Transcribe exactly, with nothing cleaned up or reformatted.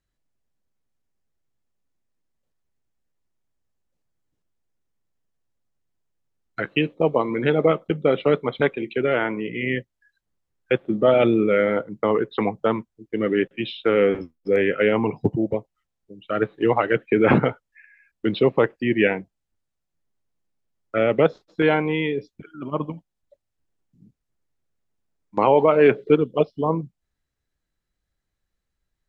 اكيد طبعا، من هنا بقى بتبدا شويه مشاكل كده، يعني ايه، حته بقى ال- انت ما بقتش مهتم، انت ما بقيتيش آه، زي ايام الخطوبه، ومش عارف ايه وحاجات كده. بنشوفها كتير يعني. آه، بس يعني ستيل برضه. ما هو بقى يضطرب اصلا.